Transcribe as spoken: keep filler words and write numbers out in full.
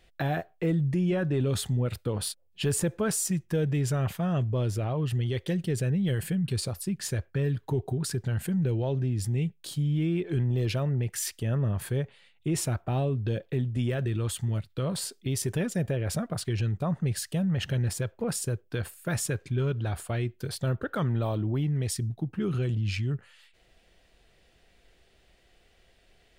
à El Día de los Muertos. Je ne sais pas si tu as des enfants en bas âge, mais il y a quelques années, il y a un film qui est sorti qui s'appelle Coco. C'est un film de Walt Disney qui est une légende mexicaine, en fait, et ça parle de El Día de los Muertos. Et c'est très intéressant parce que j'ai une tante mexicaine, mais je ne connaissais pas cette facette-là de la fête. C'est un peu comme l'Halloween, mais c'est beaucoup plus religieux.